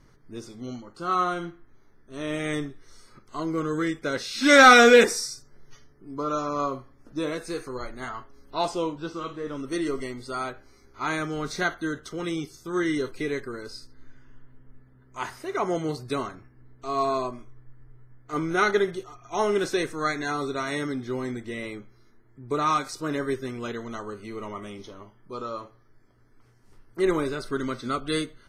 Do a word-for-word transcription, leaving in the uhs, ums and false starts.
This is one more time. And I'm going to read the shit out of this. But, uh, yeah, that's it for right now. Also, just an update on the video game side. I am on chapter twenty-three of Kid Icarus. I think I'm almost done. Um, I'm not going to... All I'm going to say for right now is that I am enjoying the game. But I'll explain everything later when I review it on my main channel. But, uh... anyways, that's pretty much an update.